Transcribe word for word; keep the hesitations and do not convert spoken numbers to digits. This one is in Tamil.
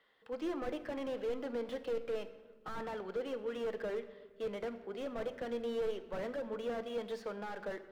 புதிய மடிக்கணினி வேண்டும் என்று கேட்டேன். ஆனால் உதவி ஊழியர்கள் என்னிடம் புதிய மடிக்கணினியை வழங்க முடியாது என்று சொன்னார்கள்.